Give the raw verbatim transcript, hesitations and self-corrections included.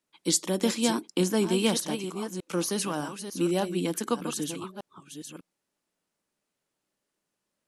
Estrategia ez da ideia estatikoa, prozesua da, bideak bilatzeko prozesua.